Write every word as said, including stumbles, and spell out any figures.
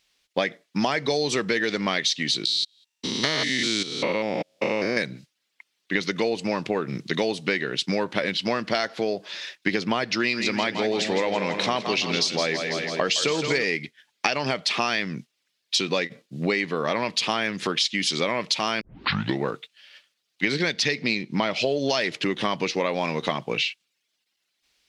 Like, my goals are bigger than my excuses. Because the goal is more important. The goal is bigger. It's more, it's more impactful because my dreams and my goals for what I want to accomplish in this life are so big. I don't have time to like waver. I don't have time for excuses. I don't have time to work because it's going to take me my whole life to accomplish what I want to accomplish.